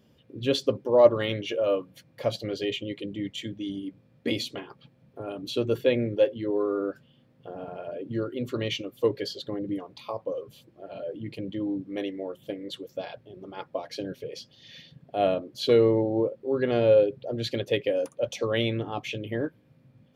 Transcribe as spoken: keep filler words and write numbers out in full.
just the broad range of customization you can do to the base map. Um, so the thing that your uh, your information of focus is going to be on top of, uh, you can do many more things with that in the Mapbox interface. Um, so we're gonna, I'm just gonna take a, a terrain option here,